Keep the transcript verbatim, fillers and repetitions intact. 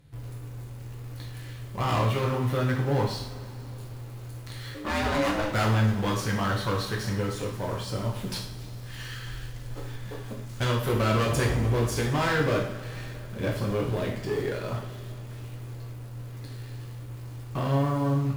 Wow, I was really hoping for that Nicol Bolas. That win was the minor as far as fixing goes so far, so I don't feel bad about taking the Bloodstained Mire, but I definitely would have liked a uh, um